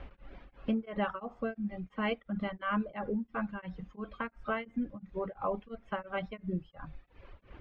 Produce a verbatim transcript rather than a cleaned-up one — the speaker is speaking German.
In der darauffolgenden Zeit unternahm er umfangreiche Vortragsreisen und wurde Autor zahlreicher Bücher.